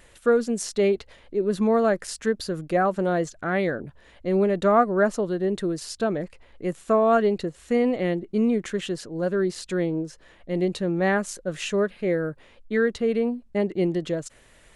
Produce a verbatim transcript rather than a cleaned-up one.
frozen state, it was more like strips of galvanized iron, and when a dog wrestled it into his stomach, it thawed into thin and innutritious leathery strings and into a mass of short hair, irritating and indigestible.